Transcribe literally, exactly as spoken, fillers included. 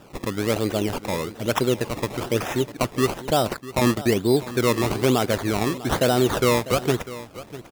do zarządzania w polu. A dlaczego taka podczas kwestii? Otóż tak, on biegu, który od nas wymaga ziom i staramy się